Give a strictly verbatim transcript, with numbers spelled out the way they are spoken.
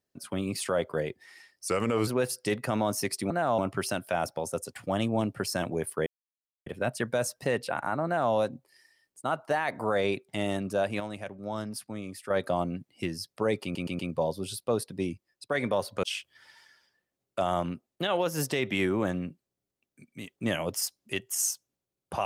swinging strike rate. Seven of his whiffs did come on sixty-one. No, one percent fastballs. That's a twenty-one percent whiff rate. If that's your best pitch, I, I don't know. It, it's not that great. And uh, he only had one swinging strike on his breaking king balls, which is supposed to be his breaking balls. But um, no, it was his debut, and you know, it's it's.